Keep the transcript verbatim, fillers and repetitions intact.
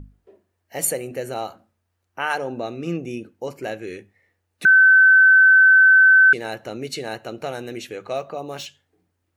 Ez szerint ez a álomban mindig ott levő t- csináltam, mit csináltam, talán nem is vagyok alkalmas,